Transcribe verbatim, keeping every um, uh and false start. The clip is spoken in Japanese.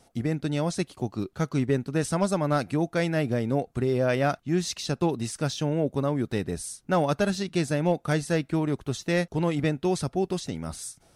イベントに合わせ帰国、各イベントで様々な業界内外のプレイヤーや有識者とディスカッションを行う予定です。なお、新しい経済も開催協力としてこのイベントをサポートしています。